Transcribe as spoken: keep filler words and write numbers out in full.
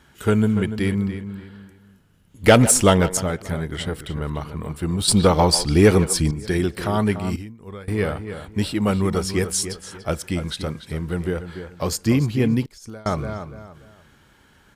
können mit denen ganz lange Zeit keine Geschäfte mehr machen und wir müssen daraus Lehren ziehen. Dale Carnegie hin oder her. Nicht immer nur das Jetzt als Gegenstand nehmen. Wenn wir aus dem hier nichts lernen,